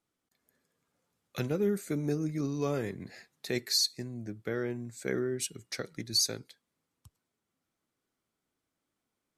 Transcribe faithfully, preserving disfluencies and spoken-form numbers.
Another familial line takes in the Baron Ferrers of Chartley descent.